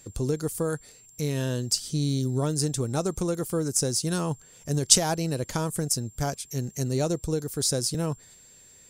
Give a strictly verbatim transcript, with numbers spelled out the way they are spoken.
a polygrapher, and he runs into another polygrapher that says, you know, and they're chatting at a conference, and Pat and, and the other polygrapher says, you know,